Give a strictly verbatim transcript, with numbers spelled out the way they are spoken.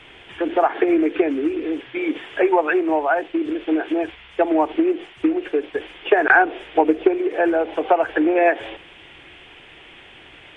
تنطرح في أي مكان في أي وضعية من الوضعات بالنسبة لنا احنا كمواطنين في مشكلة شأن عام، وبالتالي تطرق لها